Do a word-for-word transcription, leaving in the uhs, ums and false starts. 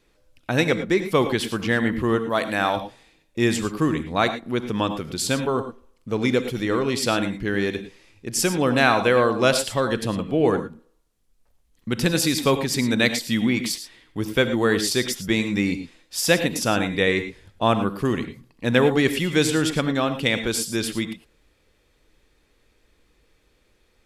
I think a big focus for Jeremy Pruitt right now is recruiting. Like with the month of December, the lead up to the early signing period, it's similar now. There are less targets on the board, but Tennessee is focusing the next few weeks, with February sixth being the second signing day, on recruiting. And there will be a few visitors coming on campus this week.